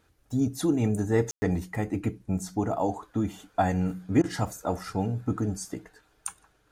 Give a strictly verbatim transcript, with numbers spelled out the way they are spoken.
Die zunehmende Selbständigkeit Ägyptens wurde auch durch einen Wirtschaftsaufschwung begünstigt.